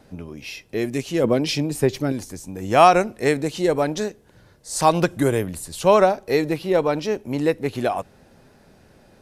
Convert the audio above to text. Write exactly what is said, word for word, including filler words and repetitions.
bu iş. Evdeki yabancı şimdi seçmen listesinde. Yarın evdeki yabancı sandık görevlisi. Sonra evdeki yabancı milletvekili ad.